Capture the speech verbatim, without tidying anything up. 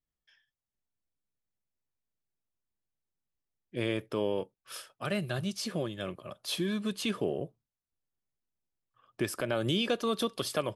えっと、あれ何地方になるのかな、中部地方ですかね。あの、新潟のちょっと下の